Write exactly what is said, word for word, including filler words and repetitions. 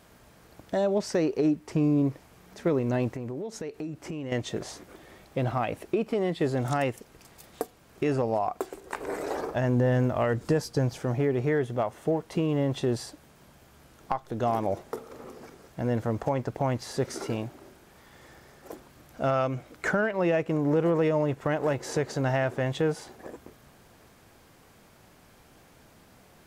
eh, we'll say eighteen, it's really nineteen, but we'll say eighteen inches in height. eighteen inches in height is a lot. And then our distance from here to here is about fourteen inches octagonal. And then from point to point, sixteen. Um, currently I can literally only print like six and a half inches.